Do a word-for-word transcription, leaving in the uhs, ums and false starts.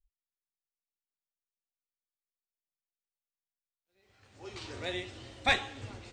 Ready, fight!